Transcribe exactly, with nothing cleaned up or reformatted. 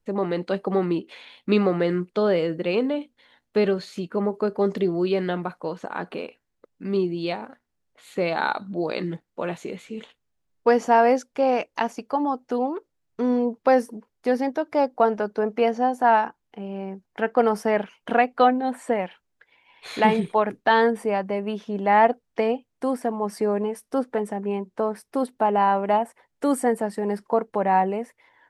ese momento es como mi, mi momento de drene, pero sí como que contribuyen ambas cosas a que mi día sea bueno, por así decirlo. Pues sabes que así como tú, mm, pues yo siento que cuando tú empiezas a eh, reconocer, reconocer la importancia de vigilarte tus emociones, tus pensamientos, tus palabras, tus sensaciones corporales,